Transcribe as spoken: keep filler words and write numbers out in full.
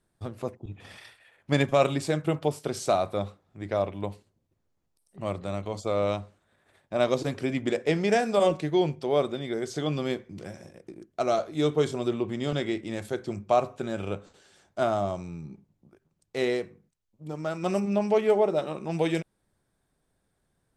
Infatti me ne parli sempre un po' stressata di Carlo. Guarda, è una cosa, è una cosa incredibile. E mi rendo anche conto, guarda, Nico, che secondo me... eh, allora, io poi sono dell'opinione che in effetti un partner... ehm, è... Ma, ma non, non voglio, guarda, non voglio